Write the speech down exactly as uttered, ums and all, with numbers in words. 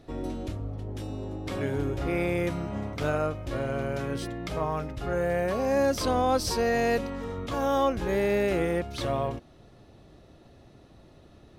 Through him the first fond prayers are said, our lips of